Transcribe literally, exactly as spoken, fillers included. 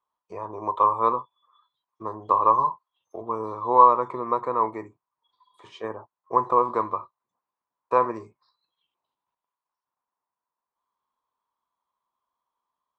يعني مطهّرة من ضهرها، وهو راكب المكنة وجري في الشارع وأنت واقف جنبها، تعمل إيه؟